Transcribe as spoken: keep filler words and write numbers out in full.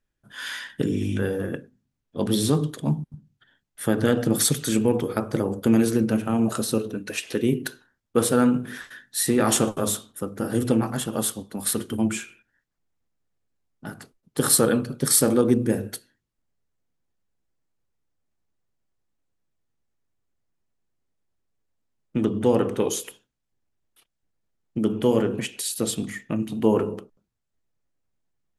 ال- اه بالظبط اه. فده انت ما خسرتش برضه، حتى لو القيمة نزلت انت مش عامل خسرت، انت اشتريت مثلا سي عشر أسهم، فانت هيفضل معاك عشر أسهم انت ما خسرتهمش. هتخسر امتى؟ تخسر لو جيت بعت. بالضارب تقصد؟ بالضارب مش تستثمر، انت ضارب.